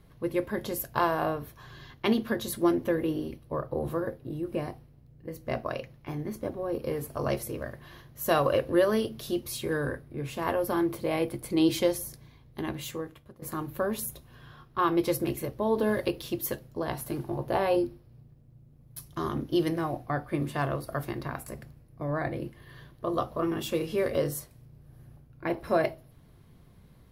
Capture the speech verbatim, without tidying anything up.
with your purchase of any purchase one thirty or over, you get this bad boy, and this bad boy is a lifesaver. So it really keeps your your shadows on. Today I did Tenacious, and I was sure to put this on first. Um, it just makes it bolder. It keeps it lasting all day, um, even though our cream shadows are fantastic already. But look, what I'm going to show you here is I put